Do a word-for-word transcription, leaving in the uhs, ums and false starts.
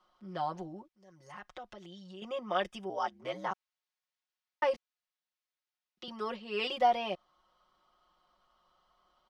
ನಾವು ನಮ್ ಲ್ಯಾಪ್ಟಾಪ್ ಅಲ್ಲಿ ಏನೇನ್ ಮಾಡ್ತೀವೋ ಅದನ್ನೆಲ್ಲ ಟೀಮ್ನವ್ರು ಹೇಳಿದ್ದಾರೆ.